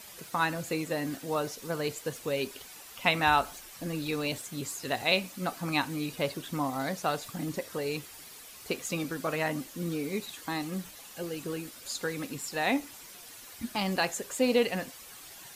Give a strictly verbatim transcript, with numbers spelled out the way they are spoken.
the final season was released this week. Came out in the U S yesterday. Not coming out in the U K till tomorrow. So I was frantically texting everybody I knew to try and illegally stream it yesterday. And I succeeded, and it's